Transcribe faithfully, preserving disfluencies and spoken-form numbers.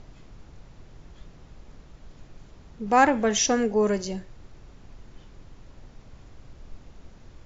бар в большом городе